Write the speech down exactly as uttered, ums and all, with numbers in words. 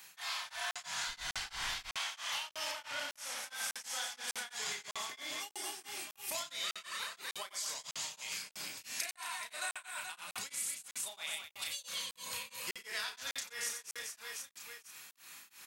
You can actually twist, twist, twist, twist.